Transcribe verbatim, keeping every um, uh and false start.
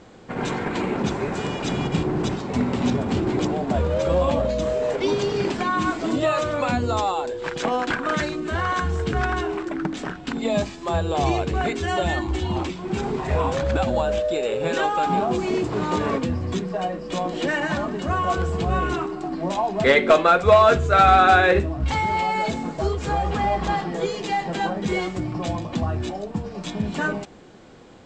Oh my God! These are the yes, my Lord. Of my master. Yes, my Lord. Hit them. That one's skinny. Head out on you. Okay, come on, outside.